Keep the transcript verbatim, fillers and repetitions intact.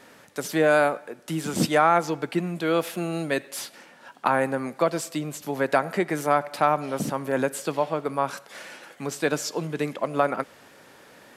dass wir dieses Jahr so beginnen dürfen mit einem Gottesdienst, wo wir Danke gesagt haben. Das haben wir letzte Woche gemacht. Musst dir das unbedingt online anschauen.